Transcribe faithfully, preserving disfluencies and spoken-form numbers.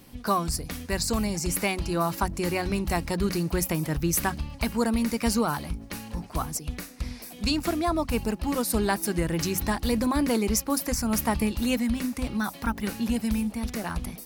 Cose, persone esistenti o fatti realmente accaduti in questa intervista è puramente casuale, o quasi. Vi informiamo che per puro sollazzo del regista le domande e le risposte sono state lievemente, ma proprio lievemente alterate.